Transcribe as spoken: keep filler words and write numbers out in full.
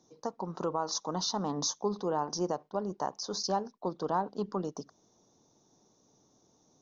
comprovar els coneixements culturals i d'actualitat social, cultural i política.